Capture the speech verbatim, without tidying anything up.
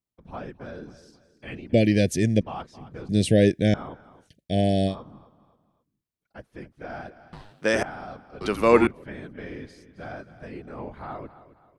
a pipe as anybody that's in the boxing business right now. Uh, um, I think that they have a devoted fan base that they know how